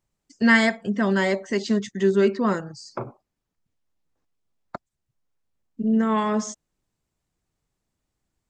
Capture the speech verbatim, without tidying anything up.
Na época, então, na época você tinha tipo dezoito anos. Nossa,